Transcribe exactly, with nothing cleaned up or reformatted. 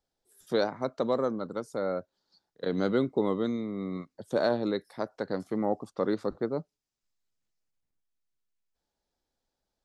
في حتى بره المدرسة، ما بينكم ما بين في أهلك حتى كان في مواقف طريفة كده؟